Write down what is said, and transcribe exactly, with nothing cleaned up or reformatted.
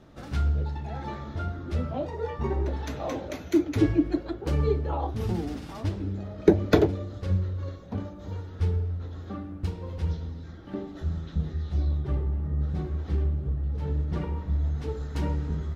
Dog food.